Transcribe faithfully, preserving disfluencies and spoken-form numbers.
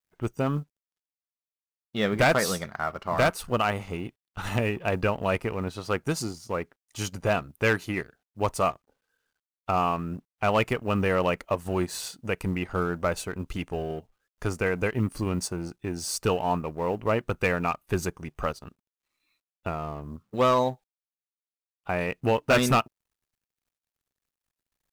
with them. Yeah, we can fight like an avatar. That's what I hate. I, I don't like it when it's just like, this is like just them. They're here. What's up? Um, I like it when they're like a voice that can be heard by certain people because their their influence is, is still on the world, right? But they are not physically present. Um, well, I well that's I mean, not.